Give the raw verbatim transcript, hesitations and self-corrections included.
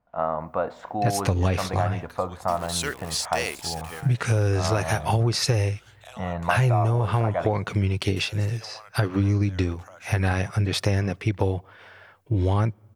Um, but That's school the is, is something I need lifeline. to focus on. I need to finish high school. Because, like I Um, always say, and my I thought know was how I gotta. important communication is. I really do. And I understand that people want